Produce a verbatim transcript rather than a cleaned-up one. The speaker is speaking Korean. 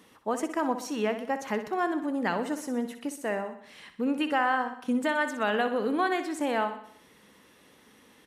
어색함 없이 이야기가 잘 통하는 분이 나오셨으면 좋겠어요. 뭉디가 긴장하지 말라고 응원해주세요.